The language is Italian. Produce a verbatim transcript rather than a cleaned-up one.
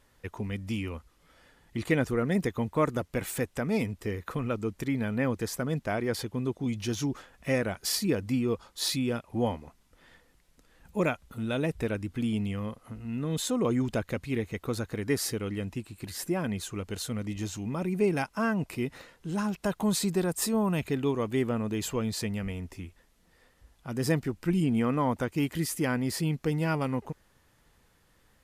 è come Dio, il che naturalmente concorda perfettamente con la dottrina neotestamentaria secondo cui Gesù era sia Dio sia uomo. Ora, la lettera di Plinio non solo aiuta a capire che cosa credessero gli antichi cristiani sulla persona di Gesù, ma rivela anche l'alta considerazione che loro avevano dei suoi insegnamenti. Ad esempio, Plinio nota che i cristiani si impegnavano